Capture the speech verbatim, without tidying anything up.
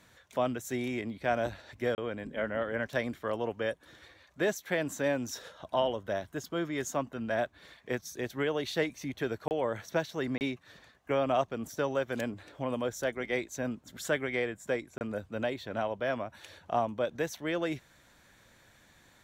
fun to see, and you kind of go and are entertained for a little bit. This transcends all of that. This movie is something that it's it really shakes you to the core, especially me growing up and still living in one of the most segregated, segregated states in the, the nation, Alabama. Um, but this really